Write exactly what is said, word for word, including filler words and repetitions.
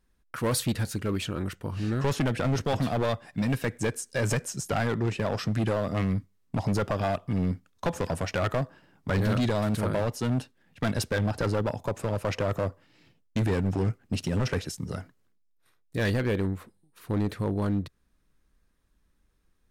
Crossfeed hast du, glaube ich, schon angesprochen, ne? Crossfeed habe ich angesprochen, aber im Endeffekt setzt, ersetzt es dadurch ja auch schon wieder ähm, noch einen separaten Kopfhörerverstärker, weil ja, die, die darin total. verbaut sind, ich meine, S B L macht ja selber auch Kopfhörerverstärker, die werden wohl nicht die allerschlechtesten sein. Ja, ich habe ja den Phonitor One